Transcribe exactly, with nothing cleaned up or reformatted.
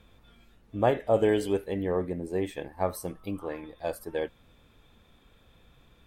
Might others within your organization have some inkling as to their